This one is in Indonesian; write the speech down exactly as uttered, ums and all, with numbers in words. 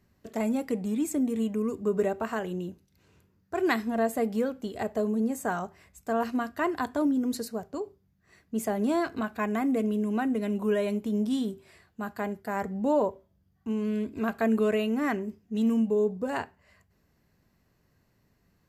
Bertanya ke diri sendiri dulu beberapa hal ini. Pernah ngerasa guilty atau menyesal setelah makan atau minum sesuatu? Misalnya makanan dan minuman dengan gula yang tinggi, makan karbo, hmm, makan gorengan, minum boba.